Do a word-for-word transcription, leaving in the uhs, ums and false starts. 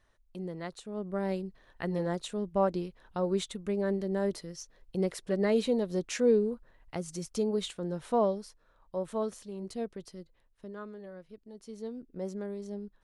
In the natural brain and the natural body, I wish to bring under notice, in explanation of the true, as distinguished from the false, or falsely interpreted, phenomena of hypnotism, mesmerism,